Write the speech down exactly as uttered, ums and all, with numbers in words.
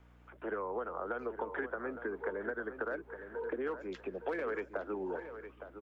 Pero bueno, hablando concretamente del calendario electoral, creo que, que no puede haber estas dudas.